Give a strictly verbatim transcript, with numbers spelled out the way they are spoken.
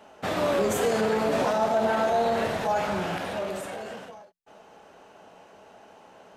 We still have another partner.